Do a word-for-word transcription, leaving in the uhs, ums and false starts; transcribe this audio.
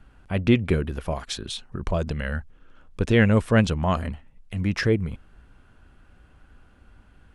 "I did go to the Foxes," replied the mayor, "but they are no friends of mine, and betrayed me."